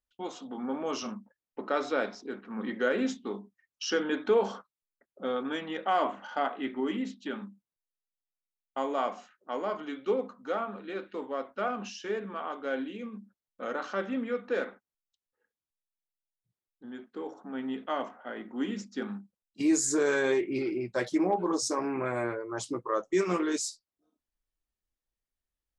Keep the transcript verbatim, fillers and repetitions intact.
способом мы можем показать этому эгоисту, что метох ныне ав ха эгоистен, алав, алав лидок гам летоватам шельма агалим рахавим йотер. Метох ныне ав ха эгоистен. Из, и, и таким образом, значит, мы продвинулись